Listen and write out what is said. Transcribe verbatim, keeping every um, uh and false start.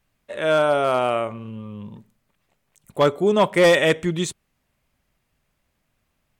ehm, qualcuno che è più disposto